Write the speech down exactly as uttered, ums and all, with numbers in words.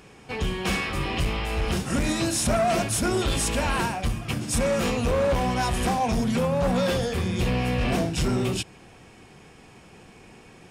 Reach up to the sky, say, Lord, I followed your way. Won't you